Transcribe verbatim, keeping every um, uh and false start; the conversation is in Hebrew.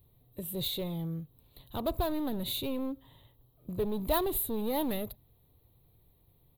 זה שהרבה פעמים אנשים במידה מסוימת